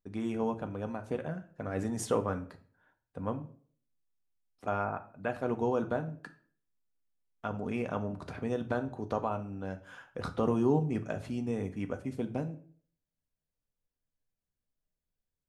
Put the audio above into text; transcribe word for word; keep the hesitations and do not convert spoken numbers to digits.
جه هو كان مجمع فرقة كانوا عايزين يسرقوا بنك. تمام. فدخلوا جوه البنك، قاموا ايه قاموا مقتحمين البنك. وطبعا اختاروا يوم يبقى فيه نا- يبقى فيه في البنك.